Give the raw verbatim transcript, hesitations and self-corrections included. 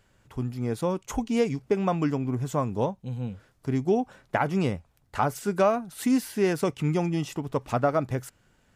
돈 중에서 초기에 육백만 불 정도로 회수한 거 으흠. 그리고 나중에 다스가 스위스에서 김경준 씨로부터 받아간 백